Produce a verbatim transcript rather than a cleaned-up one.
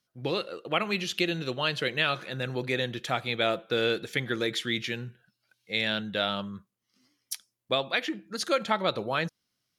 Well, why don't we just get into the wines right now, and then we'll get into talking about the, the Finger Lakes region. And, um, well, actually, let's go ahead and talk about the wines.